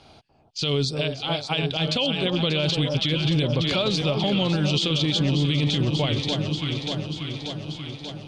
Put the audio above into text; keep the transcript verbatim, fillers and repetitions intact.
So is, I, I, I told everybody last week that you had to do that because the homeowners association you're moving into requires it.